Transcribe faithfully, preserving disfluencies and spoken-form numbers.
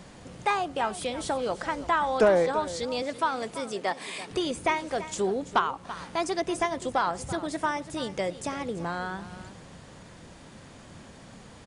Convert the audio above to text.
代表选手有看到哦，那时候十年是放了自己的第三个主宝，但这个第三个主宝似乎是放在自己的家里吗？